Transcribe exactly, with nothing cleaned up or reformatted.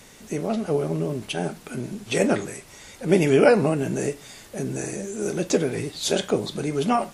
He wasn't a well-known chap, and generally, I mean, he was well-known in the in the, the literary circles, but he was not